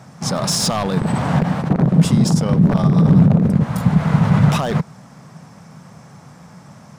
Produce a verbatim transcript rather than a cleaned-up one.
It's a solid piece of uh, pipe